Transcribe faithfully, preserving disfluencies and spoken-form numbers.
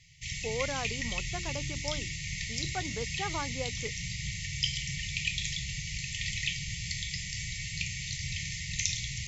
போராடி மொத்த கடைக்கு போய் சீப் அண்ட் பெஸ்டா வாங்கியாச்சு.